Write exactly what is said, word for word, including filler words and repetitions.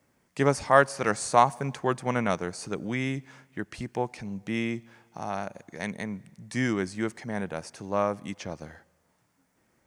Give us hearts that are softened towards one another so that we, your people, can be uh, and, and do as you have commanded us to love each other.